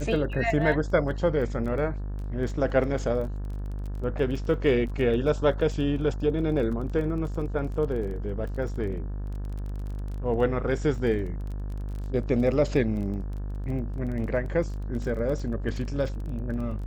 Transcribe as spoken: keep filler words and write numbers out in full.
Sí, lo que ¿verdad? Sí me gusta mucho de Sonora es la carne asada. Lo que he visto que, que ahí las vacas sí las tienen en el monte, no, no son tanto de, de vacas de, o bueno, reses de, de tenerlas en, en, bueno, en granjas encerradas, sino que sí las, bueno,